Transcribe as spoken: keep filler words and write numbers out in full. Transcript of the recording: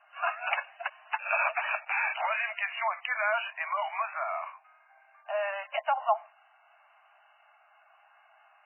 Troisième question, à quel âge est mort Mozart? Euh, quatorze ans.